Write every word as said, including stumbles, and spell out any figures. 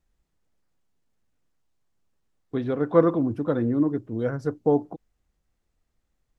Pues yo recuerdo con mucho cariño uno que tuve hace poco,